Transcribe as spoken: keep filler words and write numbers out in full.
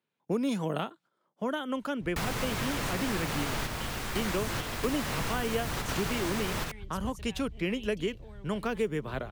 ᱩᱱᱤ ᱦᱚᱲᱟᱜ ᱦᱚᱲᱟᱜ ᱱᱚᱝᱠᱟᱱ ᱵᱮᱵᱷᱟᱨ ᱛᱮ ᱤᱧ ᱟᱹᱰᱤᱧ ᱨᱟᱹᱜᱤᱭᱮᱱᱟ ᱾ ᱤᱧ ᱫᱚ ᱩᱱᱤᱧ ᱵᱷᱟᱯᱟᱭᱮᱭᱟ ᱡᱩᱫᱤ ᱩᱱᱤ ᱟᱨᱦᱚᱸ ᱠᱤᱪᱷᱩ ᱴᱤᱲᱤᱡ ᱞᱟᱹᱜᱤᱫ ᱱᱚᱝᱠᱟ ᱜᱮ ᱵᱮᱵᱷᱟᱨᱟ ᱾